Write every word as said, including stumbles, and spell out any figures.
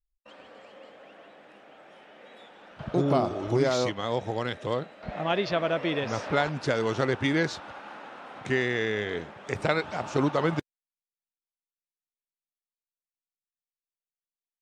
Upa, uh, cuidado. Ojo con esto, ¿eh? Amarilla para Pires. Una plancha de González Pires que están absolutamente